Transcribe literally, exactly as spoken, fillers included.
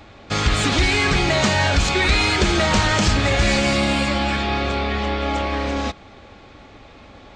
So hear me now, screaming at me.